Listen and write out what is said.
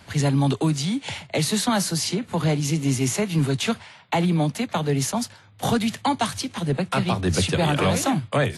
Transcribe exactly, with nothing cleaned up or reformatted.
l'entreprise allemande Audi. Elles se sont associées pour réaliser des essais d'une voiture alimentée par de l'essence produite en partie par des bactéries. Ah, par des bactéries. Super intéressant. Alors, ouais.